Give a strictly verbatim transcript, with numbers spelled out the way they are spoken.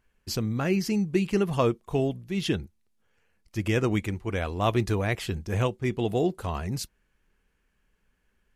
this amazing beacon of hope called Vision. Together we can put our love into action to help people of all kinds